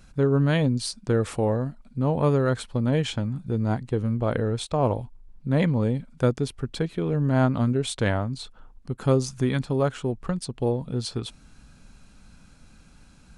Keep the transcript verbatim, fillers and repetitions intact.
There remains, therefore, no other explanation than that given by Aristotle, namely, that this particular man understands because the intellectual principle is his